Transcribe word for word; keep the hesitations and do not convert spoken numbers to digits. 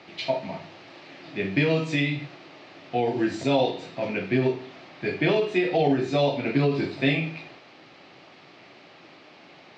the ability or result of an ability, the ability or result of an ability to think,